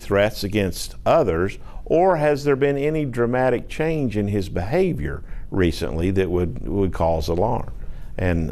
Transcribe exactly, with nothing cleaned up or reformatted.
threats against others, or has there been any dramatic change in his behavior recently that would, would cause alarm? And